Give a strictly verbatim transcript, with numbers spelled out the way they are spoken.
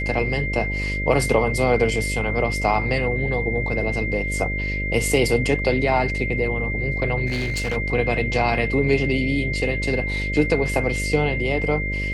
letteralmente ora si trova in zona di retrocessione, però sta a meno uno comunque dalla salvezza e sei soggetto agli altri che devono comunque non vincere oppure pareggiare, tu invece devi vincere, eccetera. C'è tutta questa pressione dietro